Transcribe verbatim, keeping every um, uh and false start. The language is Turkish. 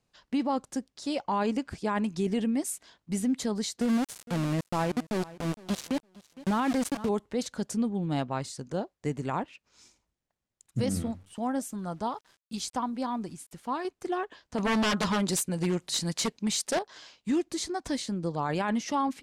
Bir baktık ki aylık yani gelirimiz bizim çalıştığımız hani mesaide çalıştığımız kişi neredeyse dört beş katını bulmaya başladı dediler. Ve hmm. son, sonrasında da işten bir anda istifa ettiler. Tabii onlar daha öncesinde de yurt dışına çıkmıştı. Yurt dışına taşındılar. Yani şu an